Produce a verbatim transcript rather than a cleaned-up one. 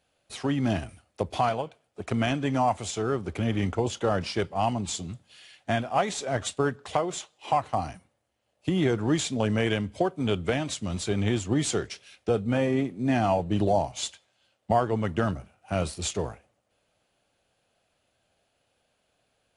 Three men, the pilot, the commanding officer of the Canadian Coast Guard ship Amundsen, and ice expert Klaus Hochheim. He had recently made important advancements in his research that may now be lost. Margot McDermott has the story.